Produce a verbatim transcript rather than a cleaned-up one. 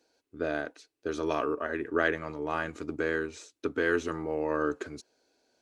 that there's a lot riding on the line for the Bears. The Bears are more concerned